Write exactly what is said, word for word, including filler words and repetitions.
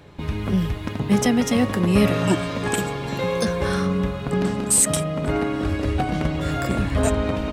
うん、めちゃめちゃよく見えるわ。好き。